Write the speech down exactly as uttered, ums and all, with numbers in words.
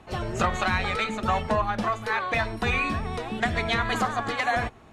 สงสารอย่างนี้สำรองโปรให้โปรสอาดเปลี่ยนปีนั่งกันยามไม่สองสัปดาห์